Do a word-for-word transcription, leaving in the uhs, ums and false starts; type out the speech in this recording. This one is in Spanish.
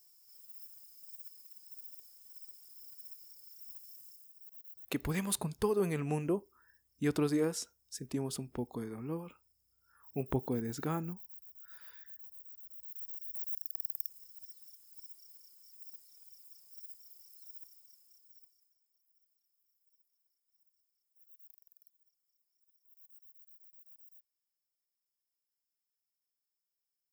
Que podemos con todo en el mundo y otros días sentimos un poco de dolor, un poco de desgano.